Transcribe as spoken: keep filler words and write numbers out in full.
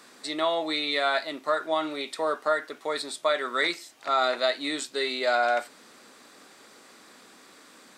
As you know, we uh, in part one we tore apart the Poison Spider Wraith uh, that used the uh,